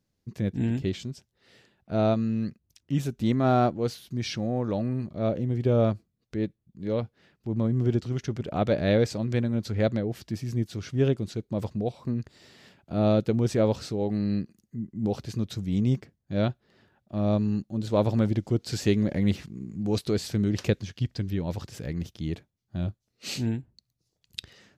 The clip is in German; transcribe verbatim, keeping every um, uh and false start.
Internet mhm. Applications, ähm, ist ein Thema, was mich schon lang äh, immer wieder, be- ja, wo man immer wieder drüber stolpert, auch bei iOS-Anwendungen und so hört man oft, das ist nicht so schwierig und sollte man einfach machen. Äh, da muss ich einfach sagen, ich mache das noch zu wenig, ja. Ähm, und es war einfach mal wieder gut zu sehen, eigentlich, was da es für Möglichkeiten schon gibt und wie einfach das eigentlich geht. Ja. Mhm.